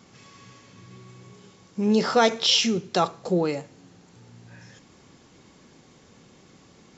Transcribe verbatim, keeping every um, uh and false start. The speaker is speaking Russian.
не хочу такое